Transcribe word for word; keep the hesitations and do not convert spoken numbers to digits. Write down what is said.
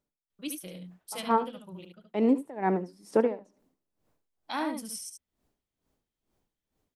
¿Viste? O sea, ¿dónde lo publicó? En Instagram, en sus historias. Ah, entonces